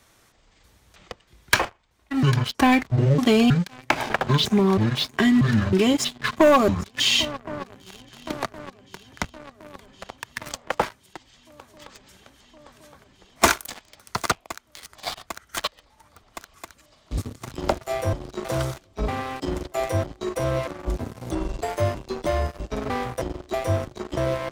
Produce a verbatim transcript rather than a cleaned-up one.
Start building the smallest and biggest forge.